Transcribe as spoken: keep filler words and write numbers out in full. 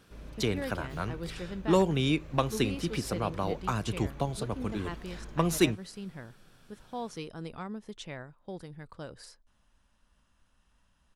เจนขนาดนั้นโลกนี้บางสิ่งที่ผิดสำหรับเราอาจจะถูกต้องสำหรับคนอื่นบางสิ่งwith Halsey on the arm of the chair holding her close